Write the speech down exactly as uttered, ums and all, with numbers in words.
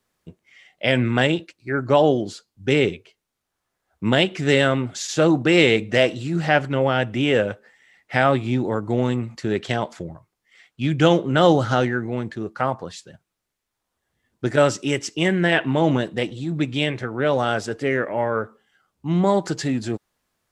and make your goals big. Make them so big that you have no idea how you are going to account for them. You don't know how you're going to accomplish them, because it's in that moment that you begin to realize that there are multitudes of